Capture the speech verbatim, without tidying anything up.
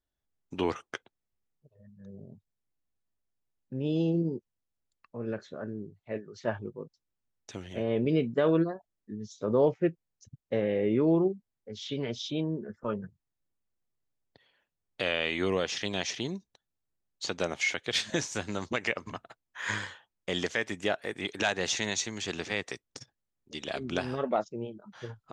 دورك. آه، مين أقول لك سؤال حلو سهل برضه. تمام. آه، مين الدولة اللي استضافت آه، يورو ألفين وعشرين الفاينل؟ آه يورو ألفين وعشرين. تصدق انا مش فاكر اه استنى لما اجمع. اللي فاتت دي دي- لا دي ألفين وعشرين مش اللي فاتت، دي اللي دي من قبلها. أربع سنين أو كده.